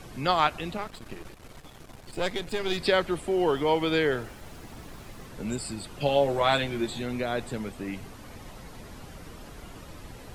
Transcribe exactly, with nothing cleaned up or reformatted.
not intoxicated. Second Timothy chapter four, go over there. And this is Paul writing to this young guy, Timothy.